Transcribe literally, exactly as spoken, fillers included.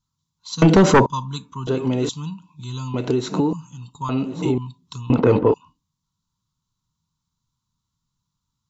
Center for Public Project Management, Geylang Methodist School, and Kwan Im Tng Temple.